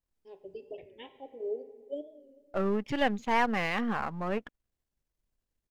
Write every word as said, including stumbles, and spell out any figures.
Hoặc là đi chạm mắt các thứ chứ. Ừ chứ làm sao mà họ mới